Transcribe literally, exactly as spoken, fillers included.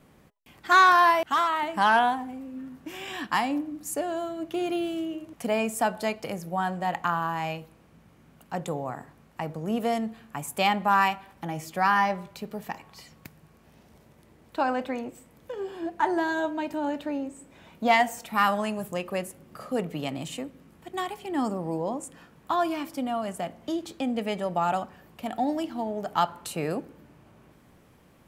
Hi, hi, hi. I'm so giddy. Today's subject is one that I adore, I believe in, I stand by, and I strive to perfect. Toiletries. I love my toiletries. Yes, traveling with liquids could be an issue, but not if you know the rules. All you have to know is that each individual bottle can only hold up to